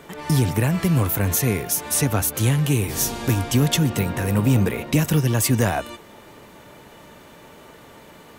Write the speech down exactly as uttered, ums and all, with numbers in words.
Y el gran tenor francés, Sébastien Guez, veintiocho y treinta de noviembre, Teatro de la Ciudad.